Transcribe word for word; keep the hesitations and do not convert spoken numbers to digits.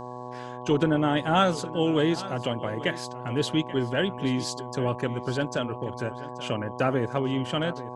Jordan and I, as always, are joined by a guest, and this week we're very pleased to welcome the presenter and reporter, Sioned Dafydd. How are you, Sioned?